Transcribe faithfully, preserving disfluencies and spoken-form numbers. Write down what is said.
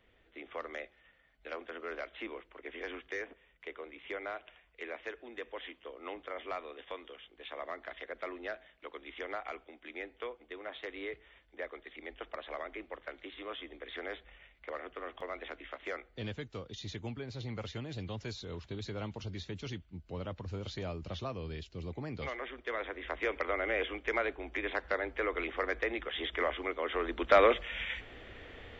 de informe de la Junta Superior de Archivos, porque fíjese usted que condiciona el hacer un depósito, no un traslado de fondos de Salamanca hacia Cataluña, lo condiciona al cumplimiento de una serie de acontecimientos para Salamanca importantísimos y de inversiones que para nosotros nos colman de satisfacción. En efecto, si se cumplen esas inversiones, entonces ustedes se darán por satisfechos y podrá procederse al traslado de estos documentos. No, no es un tema de satisfacción, perdóneme, es un tema de cumplir exactamente lo que el informe técnico, si es que lo asume el Congreso de los Diputados,